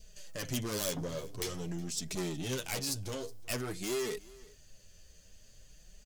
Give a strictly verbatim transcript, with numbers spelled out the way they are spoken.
And people are like, bro, put on the new Rooster Kid. You know, I just don't ever hear it.